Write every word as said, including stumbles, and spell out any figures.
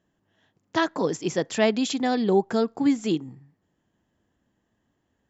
Tacos is a traditional local cuisine